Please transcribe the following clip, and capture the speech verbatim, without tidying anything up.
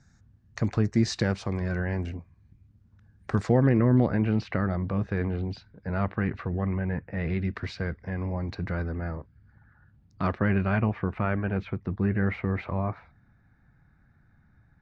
Complete these steps on the other engine. Perform a normal engine start on both engines and operate for one minute at eighty percent N one to dry them out. Operate at idle for five minutes with the bleed air source off.